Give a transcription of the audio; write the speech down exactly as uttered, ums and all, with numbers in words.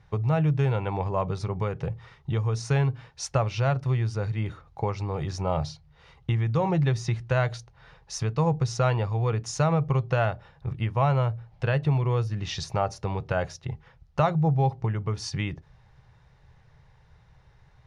одна людина не могла би зробити. Його Син став жертвою за гріх кожного із нас. І відомий для всіх текст Святого Писання говорить саме про те в Івана, третьому розділі, шістнадцятому тексті. «Так бо Бог полюбив світ,